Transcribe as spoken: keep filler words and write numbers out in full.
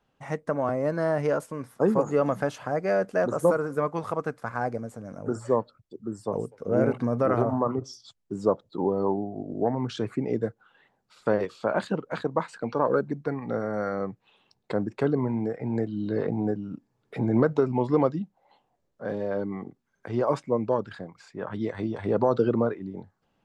حتة معينة هي اصلا ايوه فاضية ما فيهاش حاجة، تلاقيها بالظبط. اتأثرت زي ما تكون خبطت في حاجة مثلا، او بالظبط او بالظبط و- اتغيرت مدارها. وهم مش بالظبط و- وهم مش شايفين ايه ده. ف- فاخر اخر بحث كان طلع قريب جدا، آه، كان بيتكلم ان ان ال ان ال ان الماده المظلمه دي، آم، هي اصلا بعد خامس، هي هي هي هي بعد غير مرئي لينا.